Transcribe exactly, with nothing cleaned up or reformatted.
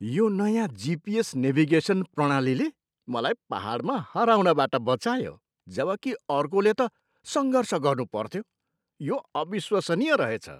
यो नयाँ GPS navigation प्रणालीले मलाई पाहाडमा हराउनबाट बचायो जबकि अर्कोले त सङ्घर्ष गर्नुपर्थ्यो। यो अविश्वसनीय रहेछ!